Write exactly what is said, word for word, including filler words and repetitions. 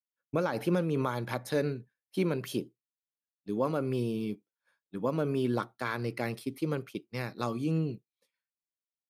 เมื่อไหร่ที่มันมี mind pattern ที่มันผิดหรือว่ามันมีหรือว่ามันมีหลักการในการคิดที่มันผิดเนี่ยเรายิ่ง